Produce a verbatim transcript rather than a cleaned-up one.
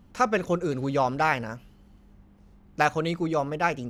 ถ้าเป็นคนอื่นกูยอมได้นะแต่คนนี้กูยอมไม่ได้จ